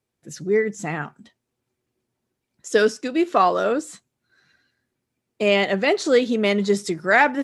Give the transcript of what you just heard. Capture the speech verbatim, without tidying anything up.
this weird sound. So Scooby follows, and eventually he manages to grab the